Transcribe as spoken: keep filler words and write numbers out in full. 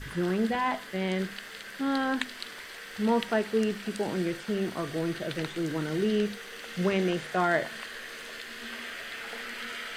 doing that, then uh, most likely people on your team are going to eventually want to leave when they start